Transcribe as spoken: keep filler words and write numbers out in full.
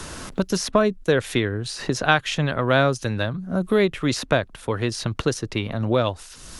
But despite their fears, his action aroused in them a great respect for his simplicity and wealth.